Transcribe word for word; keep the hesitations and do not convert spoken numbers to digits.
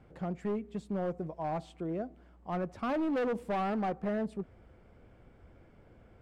country just north of Austria. On a tiny little farm, my parents were